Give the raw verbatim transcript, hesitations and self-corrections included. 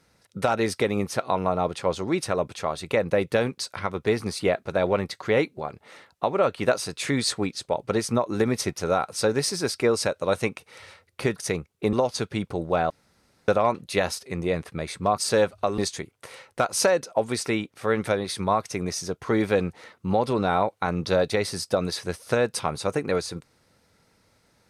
that is getting into online arbitrage or retail arbitrage. Again, they don't have a business yet, but they're wanting to create one. I would argue that's a true sweet spot, but it's not limited to that. So this is a skill set that I think could sing in lots of people well, that aren't just in the information market, serve our industry. That said, obviously for information marketing, this is a proven model now, and uh, Jason's done this for the third time. So I think there are some